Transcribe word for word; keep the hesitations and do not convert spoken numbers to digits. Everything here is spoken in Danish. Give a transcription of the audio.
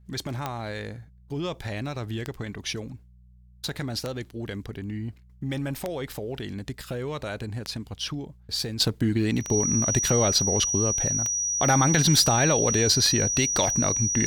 Hvis man har øh, gryder og pander, der virker på induktion, så kan man stadigvæk bruge dem på det nye. Men man får ikke fordelene. Det kræver, at der er den her temperatursensor bygget ind i bunden, og det kræver altså vores gryder og pander. Og der er mange, der ligesom stejler over det, og så siger, at det er godt nok en dyr